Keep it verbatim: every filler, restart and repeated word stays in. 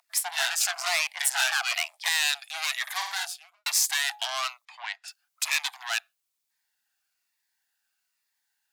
Someone is right, it's exactly. not happening. And you know, your co-master, you got to stay on point to end up in the right